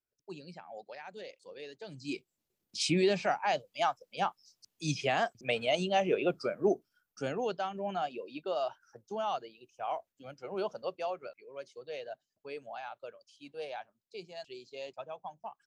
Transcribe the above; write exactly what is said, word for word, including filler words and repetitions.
不影响我国家队所谓的政绩，其余的事儿爱怎么样怎么样。以前每年应该是有一个准入，准入当中呢有一个很重要的一个条，因为准入有很多标准，比如说球队的规模呀、各种梯队呀什么，这些是一些条条框框。